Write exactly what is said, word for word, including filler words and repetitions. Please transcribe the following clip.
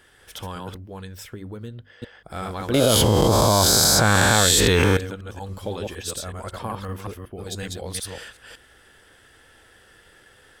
Time one in three women. Um, I believe that's an oncologist. Um, I can't remember what his name was.